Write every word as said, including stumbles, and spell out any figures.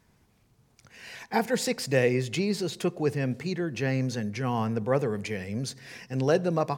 After six days, Jesus took with him Peter, James, and John, the brother of James, and led them up a